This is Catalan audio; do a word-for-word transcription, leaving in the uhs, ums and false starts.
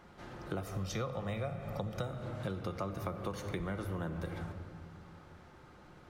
La funció omega compta el total de factors primers d'un enter.